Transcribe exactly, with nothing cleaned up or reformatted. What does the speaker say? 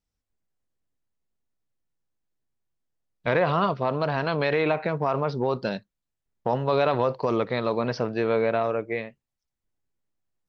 अरे हाँ, फार्मर है ना, मेरे इलाके में फार्मर्स बहुत हैं। फॉर्म वगैरह बहुत खोल रखे हैं लोगों ने, सब्जी वगैरह और रखे हैं।